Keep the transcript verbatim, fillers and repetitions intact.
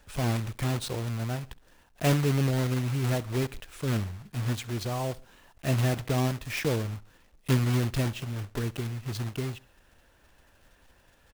find counsel in the night, and in the morning he had waked firm in his resolve, and had gone to shore in the intention of breaking his engagement.